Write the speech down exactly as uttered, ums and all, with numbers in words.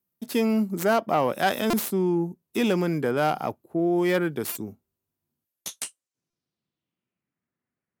Cikin zaɓa wa ‘ya'yansu ilimin da za a koyar da su.